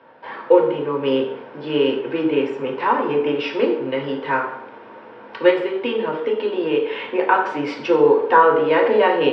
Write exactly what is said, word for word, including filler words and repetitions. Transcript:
उन दिनों में ये विदेश में था, ये देश में नहीं था। वैसे तीन हफ्ते के लिए ये एक्सिस जो टाल दिया गया है